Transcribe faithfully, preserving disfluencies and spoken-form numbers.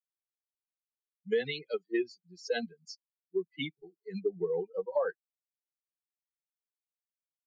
Many of his descendants were people in the world of art.